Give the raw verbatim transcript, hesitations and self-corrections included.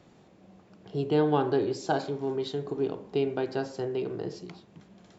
he then wondered if such information could be obtained by just sending a message